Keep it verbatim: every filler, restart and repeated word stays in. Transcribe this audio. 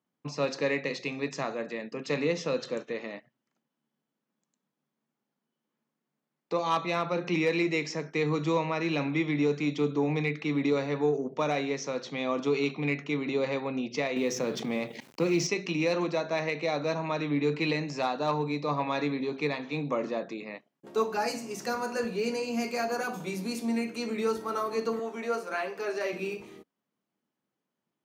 Search करें testing with Sagar Jain, तो चलिए सर्च करते हैं। तो आप यहाँ पर क्लियरली देख सकते हो जो हमारी लंबी वीडियो थी, जो दो मिनट की वीडियो है वो ऊपर आई है सर्च में, और जो एक मिनट की वीडियो है वो नीचे आई है सर्च में। तो इससे क्लियर हो जाता है कि अगर हमारी वीडियो की लेंथ ज़्यादा होगी तो हमारी वीडियो की रैंकिंग बढ़ जाती है। तो गाइस इसका मतलब ये नहीं है कि अगर आप बीस बीस मिनट की वीडियोस बनाओगे तो वो वीडियोस रैंक कर जाएगी।